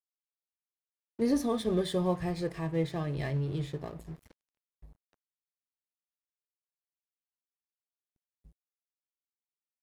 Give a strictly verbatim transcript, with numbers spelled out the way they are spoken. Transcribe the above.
你是从什么时候开始咖啡上瘾啊？你意识到自己？